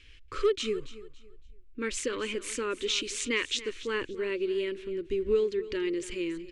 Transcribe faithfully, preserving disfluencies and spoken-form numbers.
Could you? Marcella had sobbed as she snatched the flat and raggedy end from the bewildered Dinah's hand.